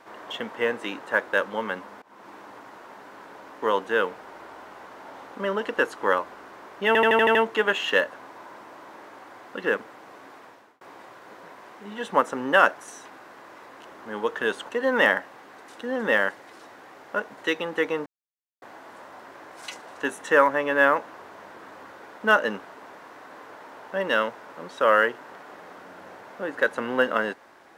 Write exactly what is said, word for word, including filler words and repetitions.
chimpanzee attacked that woman. Squirrel do. I mean, look at that squirrel. You don't, you don't give a shit. Look at him. You just want some nuts. I mean, what could a squirrel... Get in there. Get in there. Oh, digging, digging. His tail hanging out. Nothing. I know. I'm sorry. Oh, he's got some lint on his...